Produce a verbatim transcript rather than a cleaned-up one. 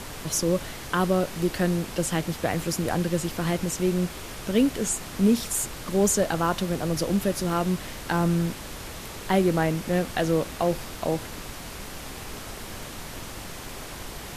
so, aber wir können das halt nicht beeinflussen, wie andere sich verhalten. Deswegen bringt es nichts, große Erwartungen an unser Umfeld zu haben. Ähm, allgemein, ne? Also auch, auch